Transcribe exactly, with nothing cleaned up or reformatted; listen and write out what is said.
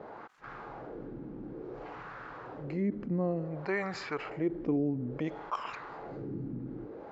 Гипно денсер Литл Биг.